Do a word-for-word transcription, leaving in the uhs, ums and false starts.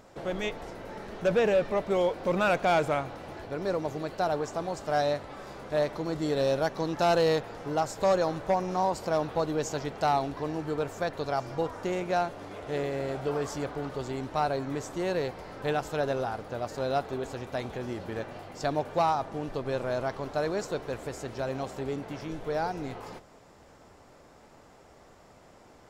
Per me davvero è proprio tornare a casa. Per me Roma Fumettara questa mostra è, è come dire, raccontare la storia un po' nostra e un po' di questa città, un connubio perfetto tra bottega eh, dove si, appunto, si impara il mestiere e la storia dell'arte, la storia dell'arte di questa città è incredibile. Siamo qua appunto per raccontare questo e per festeggiare i nostri venticinque anni.